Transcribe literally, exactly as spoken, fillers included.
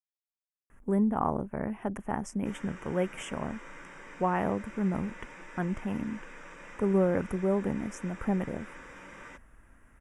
Linda Oliver had the fascination of the lake shore, wild, remote, untamed, the lure of the wilderness and the primitive.